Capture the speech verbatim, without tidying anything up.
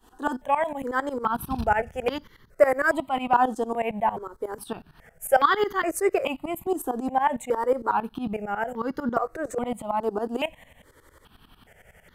માત્ર ત્રણ મહિનાની માસૂમ બાળકીને તેના જ પરિવારજનોએ ડામ આપ્યા છે। સવાલ એ થાય છે કે એકવીસમી સદીમાં જ્યારે બાળકી બીમાર હોય તો ડોક્ટર જોડે જવાને બદલે